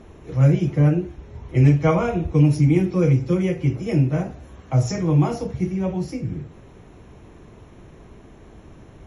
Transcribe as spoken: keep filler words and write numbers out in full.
radican en el cabal conocimiento de la historia que tienda a ser lo más objetiva posible.